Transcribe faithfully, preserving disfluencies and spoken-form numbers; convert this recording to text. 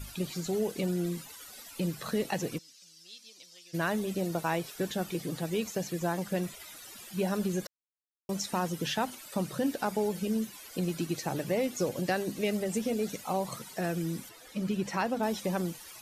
wirklich so im, im also im Medien, im regionalen Medienbereich wirtschaftlich unterwegs, dass wir sagen können, wir haben diese Phase geschafft, vom Print-Abo hin in die digitale Welt. So, und dann werden wir sicherlich auch ähm, im Digitalbereich, wir haben